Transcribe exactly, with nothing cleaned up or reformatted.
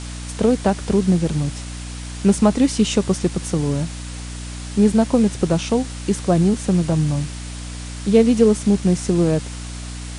Строй так трудно вернуть. Насмотрюсь еще после поцелуя. Незнакомец подошел и склонился надо мной. Я видела смутный силуэт.